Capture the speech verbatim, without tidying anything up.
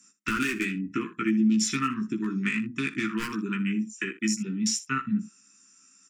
Tale evento ridimensiona notevolmente il ruolo della milizia islamista in